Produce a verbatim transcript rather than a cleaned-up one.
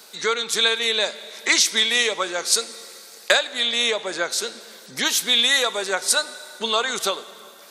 görüntüleriyle işbirliği yapacaksın, el birliği yapacaksın, güç birliği yapacaksın, bunları yutalım.